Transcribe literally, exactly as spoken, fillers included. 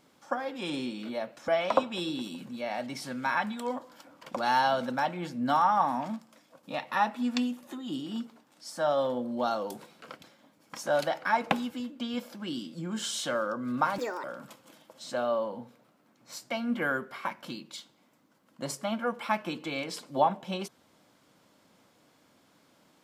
Pretty, yeah, pretty. Yeah, this is a manual. Wow, the manual is long. Yeah, I P v three. So, whoa. So the I P v D three user manual. So, standard package. The standard package is one page.